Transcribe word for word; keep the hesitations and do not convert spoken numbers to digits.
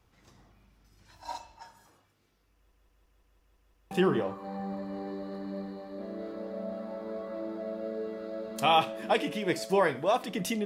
Ethereal. Ah, I can keep exploring. We'll have to continue